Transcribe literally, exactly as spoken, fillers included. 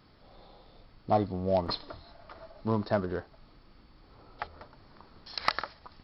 Not even warm. It's room temperature.